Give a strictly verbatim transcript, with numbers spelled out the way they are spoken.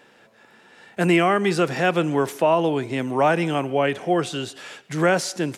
And the armies of heaven were following him, riding on white horses, dressed in